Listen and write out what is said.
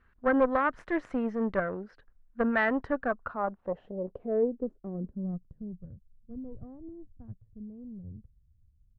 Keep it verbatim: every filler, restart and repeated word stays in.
When the lobster season dosed, the men took up cod fishing and carried this on till October, when they all moved back to the mainland.